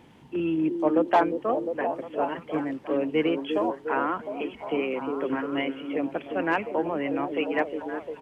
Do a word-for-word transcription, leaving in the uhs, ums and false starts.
y por lo tanto las personas tienen todo el derecho a este, tomar una decisión personal como de no seguir